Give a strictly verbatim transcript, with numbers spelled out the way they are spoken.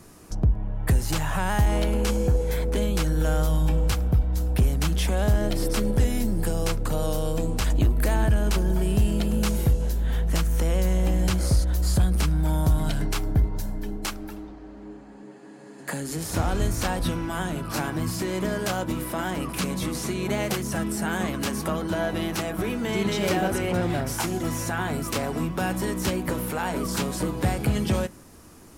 Cause you're high, then you're low. Give me trust and then go cold. You gotta believe that there's something more. Cause it's all inside your mind. Promise it'll all be fine. Can't you see that it's our time? Let's go loving every minute of it. See the signs that we about to take a flight. So sit back and enjoy.